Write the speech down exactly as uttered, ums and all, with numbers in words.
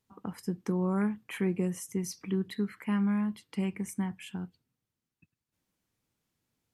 of the door triggers this Bluetooth camera to take a snapshot.